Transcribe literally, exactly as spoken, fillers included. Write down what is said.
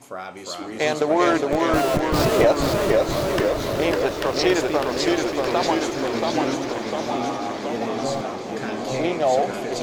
For obvious reasons. And the word, the word, the word, yes, yes, yes, means it proceeded from, proceeded from someone, someone, someone. We know.